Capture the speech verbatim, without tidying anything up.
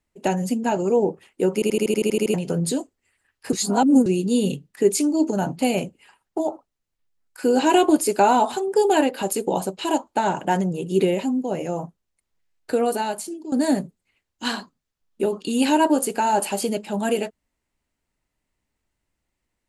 있다는 생각으로 여기 다니던 중 그 중학교 부인이 그 친구분한테 어, 그 할아버지가 황금알을 가지고 와서 팔았다라는 얘기를 한 거예요. 그러자 친구는 아, 여- 이 할아버지가 자신의 병아리를